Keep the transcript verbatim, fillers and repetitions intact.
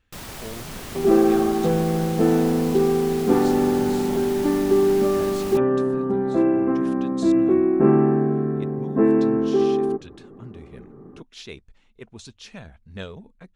Shape. It was a chair, no, a